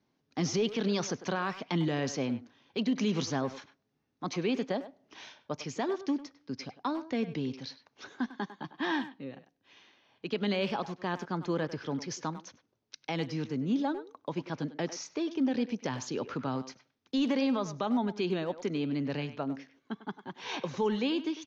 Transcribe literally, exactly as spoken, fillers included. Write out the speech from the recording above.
En zeker niet als ze traag en lui zijn. Ik doe het liever zelf. Want je weet het, hè? Wat je zelf doet, doet je altijd beter. Ja. Ik heb mijn eigen advocatenkantoor uit de grond gestampt. En het duurde niet lang of ik had een uitstekende reputatie opgebouwd. Iedereen was bang om het tegen mij op te nemen in de rechtbank. Volledig